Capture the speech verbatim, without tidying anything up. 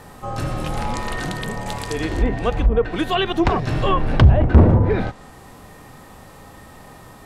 तेरी इतनी हिम्मत कि तूने पुलिस वाले पे थूका?